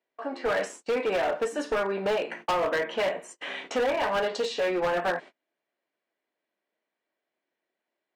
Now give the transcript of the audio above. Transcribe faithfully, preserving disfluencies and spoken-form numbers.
Welcome to our studio. This is where we make all of our kits. Today I wanted to show you one of our